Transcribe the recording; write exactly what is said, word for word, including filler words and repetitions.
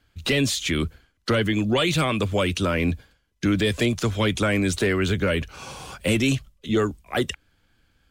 against you, driving right on the white line, do they think the white line is there as a guide? Eddie, you're... I,